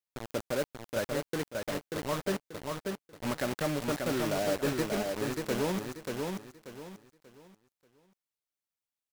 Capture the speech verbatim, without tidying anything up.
مسلسلات مارفل. هما كانوا كام مسلسل جيسيكا جونز